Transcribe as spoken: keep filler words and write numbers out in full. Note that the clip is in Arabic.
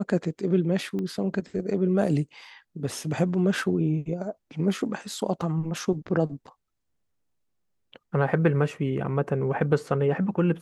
كانت تتقبل مشوي وسمكة تتقبل مقلي. بس بحبه مشوي. المشوي بحسه أطعم من المشوي برده. انا احب المشوي عامه، واحب الصينيه، احب كل